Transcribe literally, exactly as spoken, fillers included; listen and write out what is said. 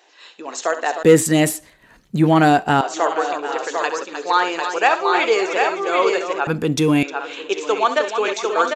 You want to start that business. You want to uh, start working with different types of clients, whatever it is that you know that you haven't been doing. It's the one that's going to work